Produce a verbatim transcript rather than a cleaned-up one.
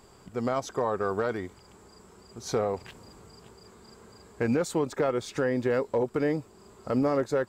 the mouse guard already. So, and this one's got a strange opening. I'm not exactly